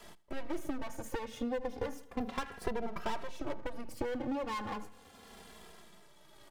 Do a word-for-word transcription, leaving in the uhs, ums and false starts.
Wir wissen, dass es sehr schwierig ist, Kontakt zur demokratischen Opposition im Iran aufzunehmen.